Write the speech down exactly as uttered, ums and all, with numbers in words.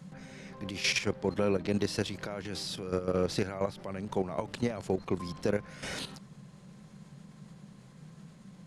Když podle legendy se říká, že si hrála s panenkou na okně a foukl vítr,